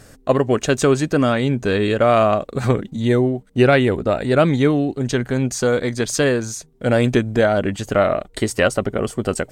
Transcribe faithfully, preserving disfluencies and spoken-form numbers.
Apropo, ce ați auzit înainte era eu, era eu, da, eram eu încercând să exersez înainte de a înregistra chestia asta pe care o ascultați acum.